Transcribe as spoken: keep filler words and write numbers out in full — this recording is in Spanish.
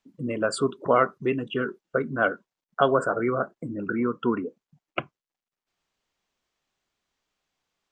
en el Azud Quart Benager Painar, aguas arriba en el río Turia.